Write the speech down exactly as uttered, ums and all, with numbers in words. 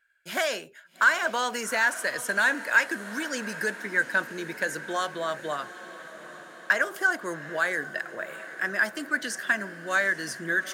Hey, I have all these assets and I'm I could really be good for your company because of blah blah blah. I don't feel like we're wired that way. I mean, I think we're just kind of wired as nurturers.